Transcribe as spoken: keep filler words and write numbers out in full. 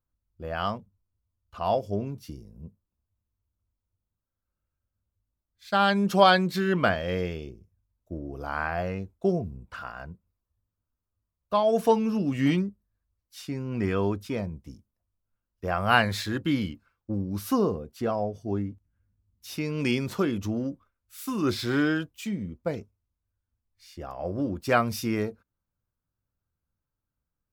梁，陶弘景。山川之美，古来共谈。高峰入云，清流见底。两岸石壁，五色交辉。青林翠竹，四时俱备。小雾将歇，